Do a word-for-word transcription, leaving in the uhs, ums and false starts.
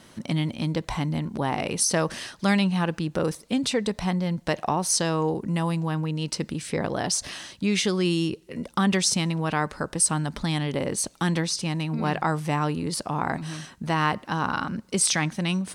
in an independent way. So learning how to be both interdependent, but also knowing when we need to be fearless. Usually understanding what our purpose on the planet is, understanding mm-hmm. what our values are, mm-hmm. that um, is strengthening